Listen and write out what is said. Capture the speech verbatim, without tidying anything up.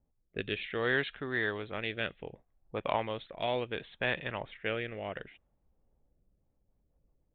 The destroyer's career was uneventful, with almost all of it spent in Australian waters.